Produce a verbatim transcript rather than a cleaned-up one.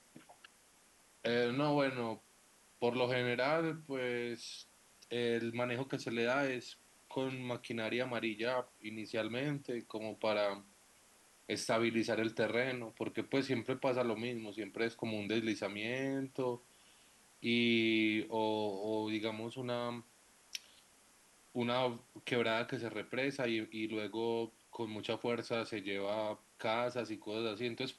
Eh, no, bueno, por lo general, pues el manejo que se le da es con maquinaria amarilla inicialmente, como para estabilizar el terreno, porque pues siempre pasa lo mismo, siempre es como un deslizamiento y o, o digamos una, una quebrada que se represa y, y luego con mucha fuerza se lleva casas y cosas así. Entonces